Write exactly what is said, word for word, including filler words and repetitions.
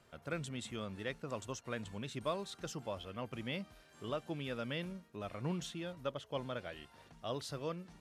Transmissió en directe dels dos plens municipals que suposen el primer, l'acomiadament, la renúncia de Pasqual Maragall. El segon,